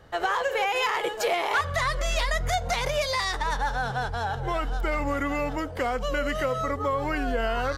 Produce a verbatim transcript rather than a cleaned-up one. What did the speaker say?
பேயாடிச்சு எனக்கு தெரியல. மொத்த உருவமும் காட்டினதுக்கு அப்புறமாவும் ஏன்